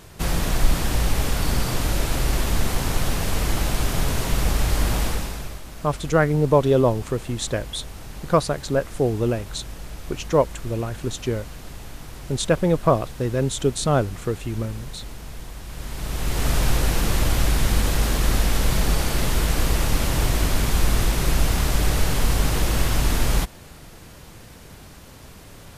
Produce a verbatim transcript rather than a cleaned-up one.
After dragging the body along for a few steps, the Cossacks let fall the legs, which dropped with a lifeless jerk, and stepping apart they then stood silent for a few moments.